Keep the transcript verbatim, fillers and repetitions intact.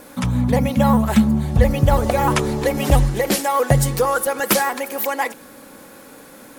Let me know, uh, let me know, yeah. Let me know, let me know, let you go. Tell my time, make it when I.